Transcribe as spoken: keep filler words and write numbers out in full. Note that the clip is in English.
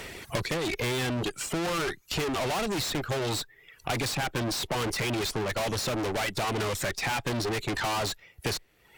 Okay, and for, can a lot of these sinkholes, I guess, happen spontaneously, like all of a sudden the right domino effect happens and it can cause this